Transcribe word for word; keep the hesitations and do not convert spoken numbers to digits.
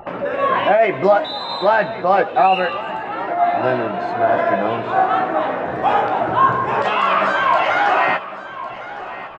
Hey, blood, blood, blood, Albert. Leonard smashed your nose.